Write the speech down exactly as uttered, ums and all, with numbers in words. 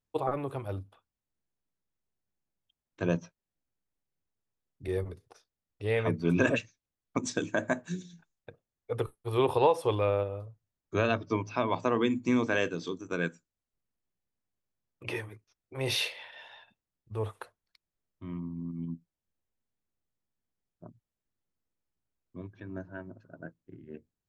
خد عنه كام قلب؟ ثلاثة. جامد. الحمد جامد. لله. الحمد لله. انت كنت بتقوله خلاص ولا؟ لا انا كنت متح- محتار بين اتنين وتلاتة بس قلت تلاتة. جامد. ماشي. دورك. مم، ممكن مثلا اسألك في ايه؟